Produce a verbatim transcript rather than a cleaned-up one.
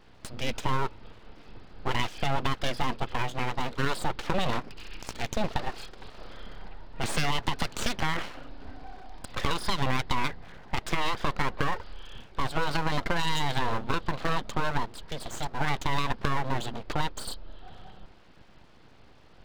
detail what I feel about these amplifiers and everything. Also coming up, stay tuned for this. You see right at the ticker, twenty-seven right there, a terrific port, as well as over the gray is a bumping for it, twelve inch piece of shit, right there, out of power, there's an eclipse.